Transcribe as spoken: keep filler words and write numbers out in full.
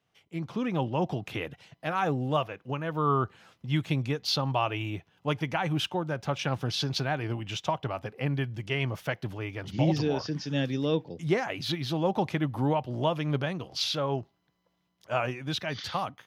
including a local kid. And I love it whenever you can get somebody like the guy who scored that touchdown for Cincinnati that we just talked about that ended the game effectively against Baltimore. He's a Cincinnati local. Yeah, he's, he's a local kid who grew up loving the Bengals. So uh, this guy, Tuck,